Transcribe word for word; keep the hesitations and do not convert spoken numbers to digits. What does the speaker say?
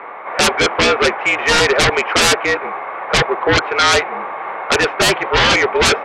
have good friends like T J to help me track it and help record tonight. And I just thank you for all your blessings.